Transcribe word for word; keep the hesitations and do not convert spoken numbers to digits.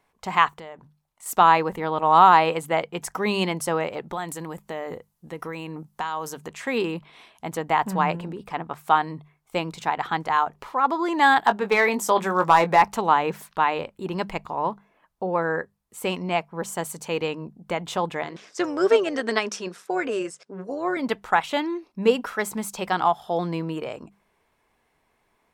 to have to spy with your little eye is that it's green, and so it, it blends in with the the green boughs of the tree, and so that's mm-hmm. why it can be kind of a fun thing to try to hunt out. Probably not a Bavarian soldier revived back to life by eating a pickle, or Saint Nick resuscitating dead children. So moving into the nineteen forties, war and depression made Christmas take on a whole new meaning.